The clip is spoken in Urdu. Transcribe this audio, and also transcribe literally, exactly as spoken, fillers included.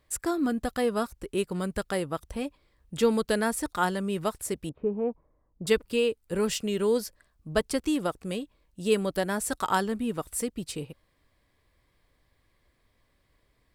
اس کا منطقۂ وقت ایک منطقۂ وقت ہے جو متناسق عالمی وقت سے پیچھے ہے جبکہ روشنی روز بچتی وقت میں یہ متناسق عالمی وقت سے پیچھے ہے۔